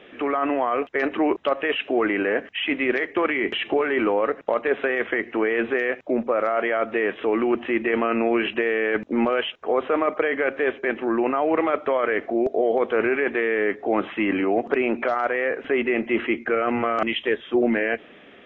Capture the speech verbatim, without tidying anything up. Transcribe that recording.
anual pentru toate școlile și directorii școlilor poate să efectueze cumpărarea de soluții, de mănuși, de măști. O să mă pregătesc pentru luna următoare cu o hotărâre de Consiliu prin care să identificăm niște sume